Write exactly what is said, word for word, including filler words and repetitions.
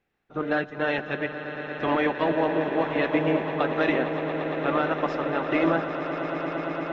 لا جناية به ثم يقوم وهي به قد برئت فما نقص من القيمة